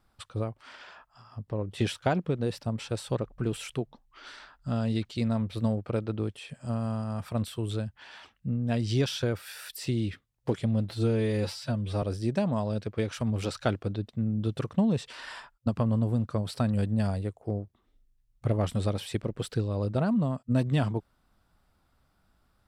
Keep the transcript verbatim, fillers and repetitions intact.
сказав, про ті ж скальпи, десь там ще сорок плюс штук, які нам знову передадуть французи. Є ще в цій, поки ми до ей ес ем зараз дійдемо, але типу, якщо ми вже скальпи доторкнулись, напевно, новинка останнього дня, яку переважно зараз всі пропустили, але даремно, на днях